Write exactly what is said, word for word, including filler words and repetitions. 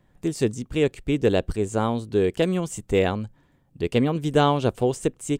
Il se dit préoccupé de la présence de camions-citernes, de camions de vidange à fosses septiques